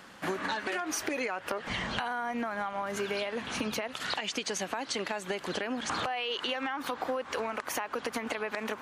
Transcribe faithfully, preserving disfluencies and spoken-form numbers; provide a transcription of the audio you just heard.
Albert. Eram speriată. Uh, nu, nu am auzit de el, sincer. Ai ști ce o să faci în caz de cutremur? Păi, eu mi-am făcut un rucsac cu tot ce-mi trebuie pentru